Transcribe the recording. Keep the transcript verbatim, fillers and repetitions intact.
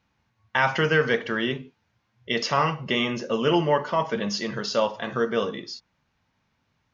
After their victory, Etang gains a little more confidence in herself and her abilities.